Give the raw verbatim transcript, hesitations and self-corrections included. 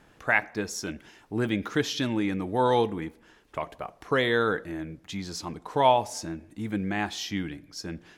practice and living Christianly in the world. We've talked about prayer and Jesus on the cross and even mass shootings. And